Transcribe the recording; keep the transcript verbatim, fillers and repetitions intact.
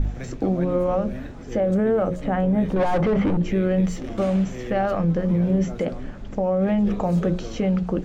Overall, several of China's largest insurance firms fell on the news that foreign competition could